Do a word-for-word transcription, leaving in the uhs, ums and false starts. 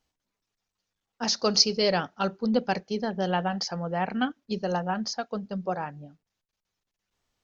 Es considera el punt de partida de la dansa moderna i de la dansa contemporània.